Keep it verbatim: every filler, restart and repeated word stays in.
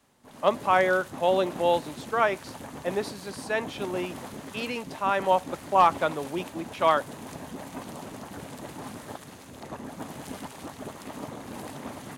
umpire calling balls and strikes, and this is essentially eating time off the clock on the weekly chart.